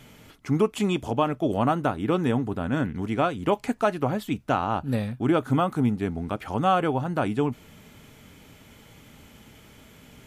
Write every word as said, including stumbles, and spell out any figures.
중도층이 법안을 꼭 원한다 이런 내용보다는 우리가 이렇게까지도 할 수 있다. 네. 우리가 그만큼 이제 뭔가 변화하려고 한다 이 점을